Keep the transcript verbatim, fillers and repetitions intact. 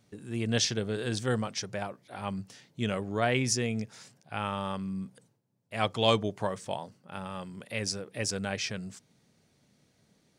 The initiative is very much about, um, you know, raising um, our global profile um, as a as a nation.